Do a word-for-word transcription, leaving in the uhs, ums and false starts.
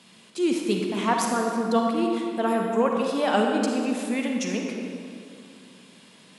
Do you think, perhaps, my little donkey, that I have brought you here only to give you food and drink?